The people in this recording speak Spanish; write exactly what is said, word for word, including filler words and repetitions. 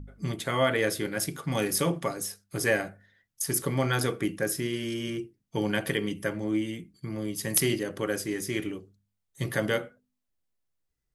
mucha variación así como de sopas. O sea, eso es como una sopita así o una cremita muy, muy sencilla, por así decirlo. En cambio,